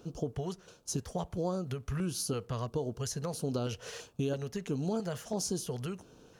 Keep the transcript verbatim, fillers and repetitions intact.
propose, c'est trois points de plus par rapport au précédent sondage. Et à noter que moins d'un Français sur deux